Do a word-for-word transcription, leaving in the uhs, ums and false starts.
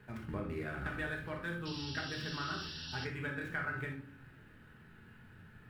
Bon dia. Canviar les portes d'un cap de setmana a aquest divendres que arrenquen